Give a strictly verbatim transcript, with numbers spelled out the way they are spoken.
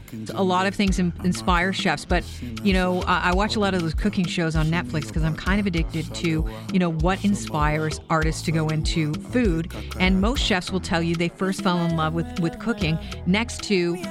a lot of things in, inspire chefs. But, you know, I, I watch a lot of those cooking shows on Netflix because I'm kind of addicted to, you know, what inspires artists to go into food. And most chefs will tell you they first fell in love with, with cooking next to